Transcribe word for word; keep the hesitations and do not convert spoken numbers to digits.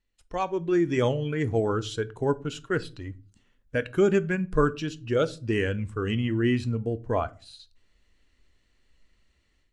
It's probably the only horse at Corpus Christi that could have been purchased just then for any reasonable price.